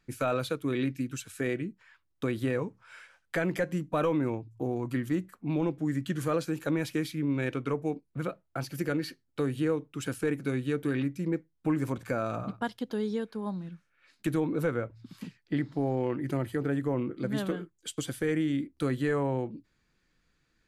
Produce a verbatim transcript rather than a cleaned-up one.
η θάλασσα του Ελίτη ή του Σεφέρι, το Αιγαίο. Κάνει κάτι παρόμοιο ο Γκυλβίκ, μόνο που η δική του θάλασσα δεν έχει καμία σχέση με τον τρόπο. Βέβαια, αν σκεφτεί κανείς, το Αιγαίο του Σεφέρι και το Αιγαίο του Ελίτη είναι πολύ διαφορετικά. Υπάρχει και το Αιγαίο του Όμηρου. Και το, βέβαια. Λοιπόν, ή των αρχαίων τραγικών. Δηλαδή, στο, στο Σεφέρι το Αιγαίο